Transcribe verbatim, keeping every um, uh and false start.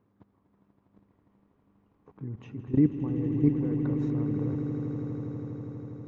включи клип моя дикая кассандра